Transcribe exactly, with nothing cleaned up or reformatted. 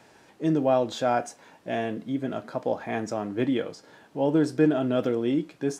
in the wild shots, and even a couple hands-on videos. Well, there's been another leak. This